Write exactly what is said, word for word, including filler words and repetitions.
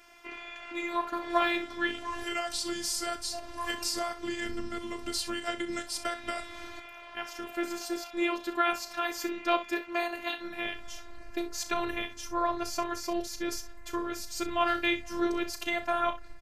New York on Lime Green, it actually sets exactly in the middle of the street. I didn't expect that. Astrophysicist Neil deGrasse Tyson dubbed it Manhattanhenge. Think Stonehenge, where on the summer solstice, tourists and modern-day druids camp out.